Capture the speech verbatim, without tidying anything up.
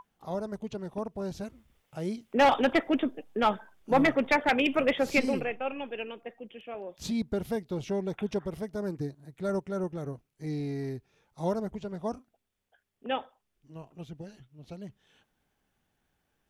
¿Ahora me escucha mejor? ¿Puede ser? ¿Ahí? No, no te escucho, no. Vos me escuchás a mí porque yo siento sí. un retorno, pero no te escucho yo a vos. Sí, perfecto, yo lo escucho perfectamente. Claro, claro, claro. Eh, ¿Ahora me escucha mejor? No. No, no se puede, no sale.